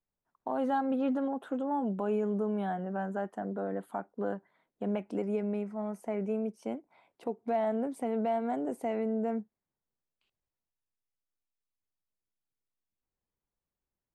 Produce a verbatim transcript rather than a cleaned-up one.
O yüzden bir girdim oturdum ama bayıldım yani. Ben zaten böyle farklı yemekleri yemeyi falan sevdiğim için çok beğendim. Seni beğenmen de sevindim.